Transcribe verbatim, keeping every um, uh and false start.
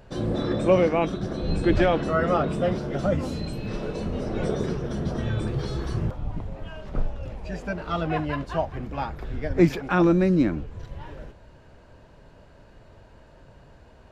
Love it, man. Good job. Thank you very much. Thanks, guys. Just an aluminium top in black. You get it's aluminium.